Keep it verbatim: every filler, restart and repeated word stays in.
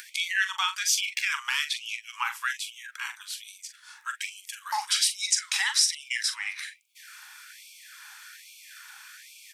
You hearing about this? You can't imagine you, my friends, you hear Packers fees are deemed to. Oh, just eat some K F C this week.